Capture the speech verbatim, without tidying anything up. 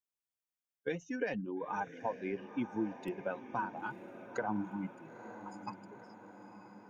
Beth yw'r enw ar rhoddir i fwydydd fel bara, grawnfwydydd a thatws?